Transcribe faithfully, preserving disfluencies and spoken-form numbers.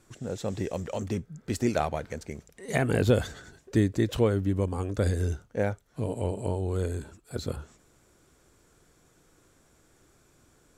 Altså om det, om, om det bestilte arbejde ganske enkelt. Jamen altså, det, det tror jeg, vi var mange, der havde. Ja. Og, og, og øh, altså...